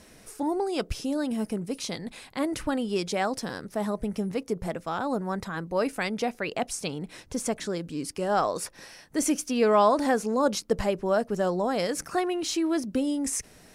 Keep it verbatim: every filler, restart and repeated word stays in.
formally appealing her conviction and twenty-year jail term for helping convicted pedophile and one-time boyfriend Jeffrey Epstein to sexually abuse girls. The sixty-year-old has lodged the paperwork with her lawyers, claiming she was being